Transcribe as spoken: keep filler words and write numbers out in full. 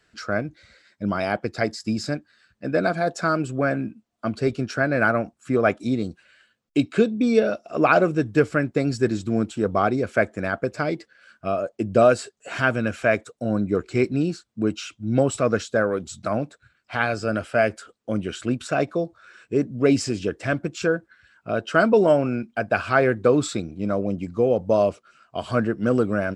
Tren, and my appetite's decent. And then I've had times when I'm taking Tren and I don't feel like eating. It could be a, a lot of the different things that it's doing to your body affecting appetite. Uh, it does have an effect on your kidneys, which most other steroids don't. Has an effect on your sleep cycle. It raises your temperature. Uh, Trenbolone at the higher dosing, you know, when you go above one hundred milligrams